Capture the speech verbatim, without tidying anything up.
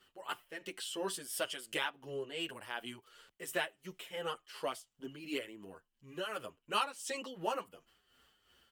more authentic sources such as Gab Gulnade, what have you, is that you cannot trust the media anymore. None of them. Not a single one of them.